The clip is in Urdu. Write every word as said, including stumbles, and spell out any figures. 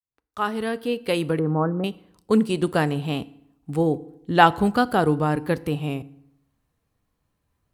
قاہرہ کے کئی بڑے مال میں ان کی دکانیں ہیں، وہ لاکھوں کا کاروبار کرتے ہیں۔